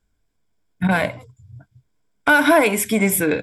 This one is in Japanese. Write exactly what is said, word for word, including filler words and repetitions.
はい。あ、はい、好きです。